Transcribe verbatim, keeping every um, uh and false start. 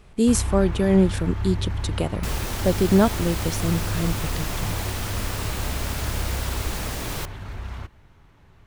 These four journeyed from Egypt together, but did not leave the same kind protector.